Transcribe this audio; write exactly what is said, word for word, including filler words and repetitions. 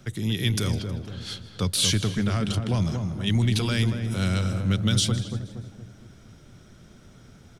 in je Intel. Dat zit ook in de huidige plannen. Maar je moet niet alleen uh, met menselijk